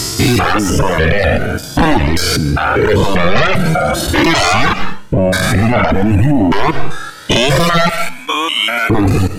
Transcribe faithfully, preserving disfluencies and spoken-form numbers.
이